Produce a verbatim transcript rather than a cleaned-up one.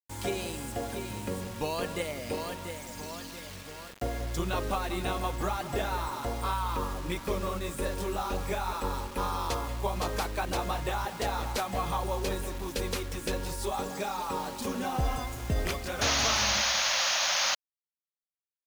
King Bode, tuna party na mabrada, ah, mikononi zetu laga, ah, kwa makaka na madada, kama hawawezi kuzimiti zetu swaga, tuna